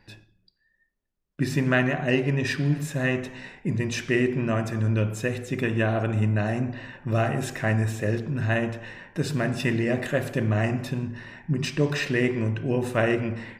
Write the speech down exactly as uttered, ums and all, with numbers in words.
Bis in meine eigene Schulzeit in den späten neunzehnhundertsechziger Jahren hinein war es keine Seltenheit, dass manche Lehrkräfte meinten, mit Stockschlägen und Ohrfeigen